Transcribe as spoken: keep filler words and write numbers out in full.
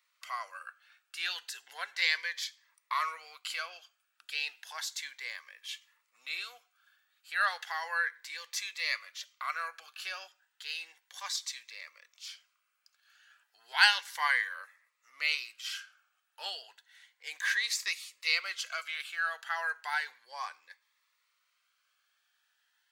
power. Deal one damage, honorable kill, gain plus two damage. New, hero power, deal two damage, honorable kill, gain plus two damage. Wildfire, mage, old, increase the damage of your hero power by one.